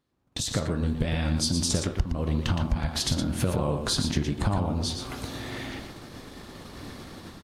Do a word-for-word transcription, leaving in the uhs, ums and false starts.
discover new bands instead of promoting Tom Paxton and Phil Ochs and Judy Collins.